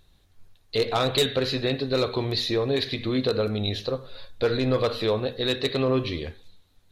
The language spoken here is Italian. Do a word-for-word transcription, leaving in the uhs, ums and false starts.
È anche il presidente della commissione istituita dal Ministro per l'innovazione e le tecnologie.